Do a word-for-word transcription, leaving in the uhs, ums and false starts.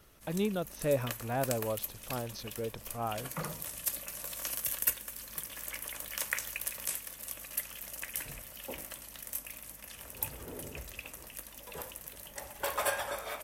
I need not say how glad I was to find so great a prize.